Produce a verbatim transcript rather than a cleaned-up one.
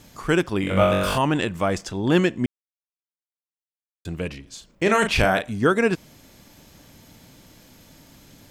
Critically, uh, common advice to limit meat and veggies. In our chat, you're going to